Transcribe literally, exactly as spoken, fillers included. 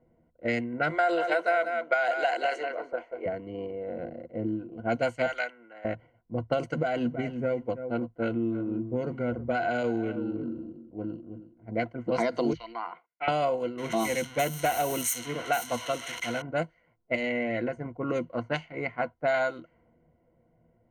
إنما الغدا ب لأ لازم يبقى صحّي، يعني الغدا فعلًا بطّلت بقى البيتزا وبطّلت البرجر بقى وال وال والحاجات الfast الحاجات food المصنّعة. آه، وال آه. والكريبات بقى والفطير لأ بطّلت الكلام ده، آآ لازم كلّه يبقى صحّي حتى ال